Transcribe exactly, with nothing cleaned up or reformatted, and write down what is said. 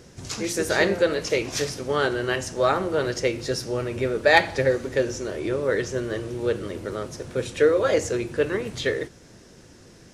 He says, I'm going to take just one. And I said, well, I'm going to take just one and give it back to her because it's not yours. And then he wouldn't leave her alone, so I pushed her away so he couldn't reach her.